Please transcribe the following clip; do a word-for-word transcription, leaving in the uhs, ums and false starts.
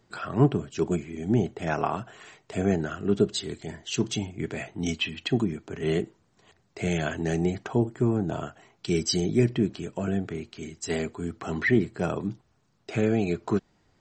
강도 조금 유미 대라 대외나 루덥 지역에 숙진 유배 니주 중국 유배를 대안이 도쿄나 계지 열두 개 올림픽이 제구 범리가 대외의 굿